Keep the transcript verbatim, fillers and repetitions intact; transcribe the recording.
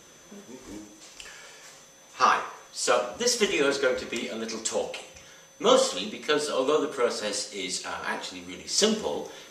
Hi, so this video is going to be a little talky, mostly because although the process is uh, actually really simple,